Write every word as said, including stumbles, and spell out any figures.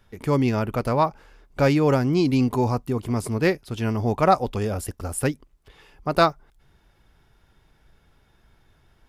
興味がある方は概要欄にリンクを貼っておきますので、そちらの方からお問い合わせください。また